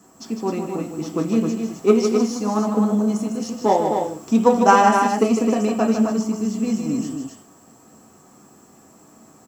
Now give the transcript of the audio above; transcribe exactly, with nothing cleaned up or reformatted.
os que forem escolhidos, eles funcionam como municípios polo, que vão dar assistência também para os municípios vizinhos.